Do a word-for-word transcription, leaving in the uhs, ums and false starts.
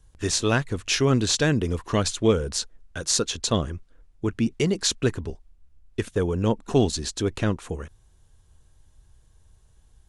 This lack of true understanding of Christ's words at such a time would be inexplicable if there were not causes to account for it.